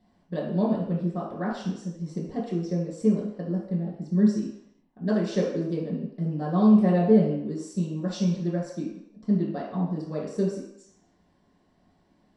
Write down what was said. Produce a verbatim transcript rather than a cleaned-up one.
But at the moment when he thought the rashness of his impetuous young assailant had left him at his mercy, another shout was given, and La Longue Carabine was seen rushing to the rescue, attended by all his white associates.